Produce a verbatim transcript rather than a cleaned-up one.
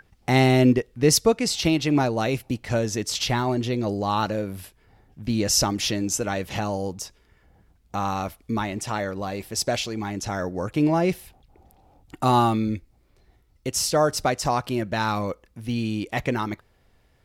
And this book is changing my life because it's challenging a lot of the assumptions that I've held uh, my entire life, especially my entire working life. Um, it starts by talking about the economic.